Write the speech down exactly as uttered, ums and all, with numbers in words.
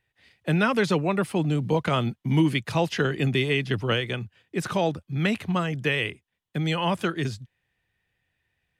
And now there's a wonderful new book on movie culture in the age of Reagan. It's called Make My Day, and the author is